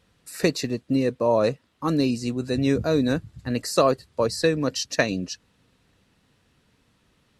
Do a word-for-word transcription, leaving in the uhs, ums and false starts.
fidgeted near-by, uneasy with their new owner and excited by so much change.